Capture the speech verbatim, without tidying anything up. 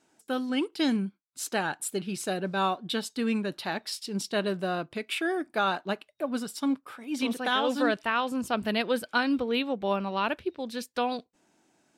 The LinkedIn stats that he said about just doing the text instead of the picture got like, it was some crazy it was like over a thousand something. It was unbelievable. And a lot of people just don't